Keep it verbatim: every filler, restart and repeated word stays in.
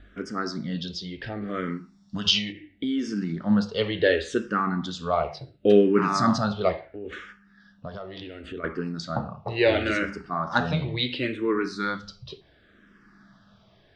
advertising agency, you come home, would you easily, almost every day, sit down and just write? Or would it uh, sometimes be like, oof, like I really don't feel like doing this right now? Yeah, no. I think weekends were reserved to,